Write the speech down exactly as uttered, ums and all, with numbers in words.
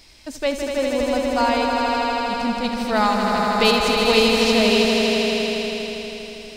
This basically would look like you can pick from a basic wave shape